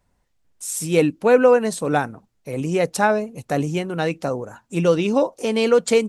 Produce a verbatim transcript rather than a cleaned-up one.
Si el pueblo venezolano elige a Chávez, está eligiendo una dictadura. Y lo dijo en el ochenta